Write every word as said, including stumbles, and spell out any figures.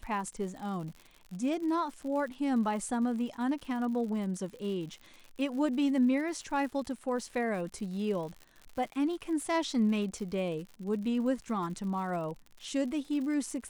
past his own, did not thwart him by some of the unaccountable whims of age, it would be the merest trifle to force Pharaoh to yield. But any concession made today would be withdrawn tomorrow, should the Hebrews succeed